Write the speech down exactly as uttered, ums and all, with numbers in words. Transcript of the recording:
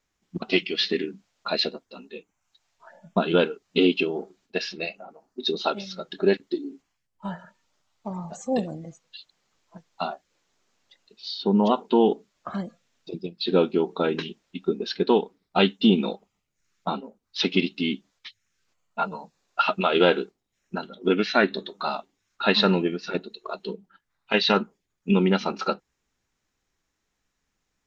まあ、提供している会社だったんで、まあ、いわゆる営業ですね。あの、うちのサービス使ってくれっていう。はい。ああ、そうなんです。はい。はい。その後、はい。全然違う業界に行くんですけど、アイティー の、あの、セキュリティ、あの、はまあ、いわゆる、なんだろう、ウェブサイトとか、会社のウェブサイトとか、あと、会社の皆さん使って